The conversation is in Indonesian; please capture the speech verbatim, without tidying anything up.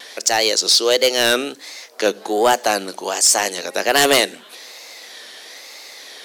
percaya sesuai dengan kekuatan kuasanya. Katakan amin.